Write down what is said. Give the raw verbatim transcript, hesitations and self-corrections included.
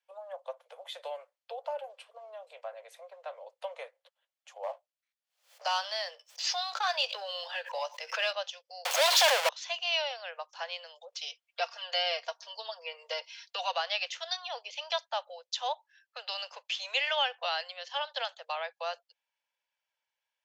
초능력 같은데 혹시 넌 또 다른 초능력이 만약에 생긴다면 어떤 게 좋아? 나는 순간이동 할 것 같아. 그래가지고 공짜로 막 세계여행을 막 다니는 거지. 야 근데 나 궁금한 게 있는데 너가 만약에 초능력이 생겼다고 쳐? 그럼 너는 그거 비밀로 할 거야? 아니면 사람들한테 말할 거야?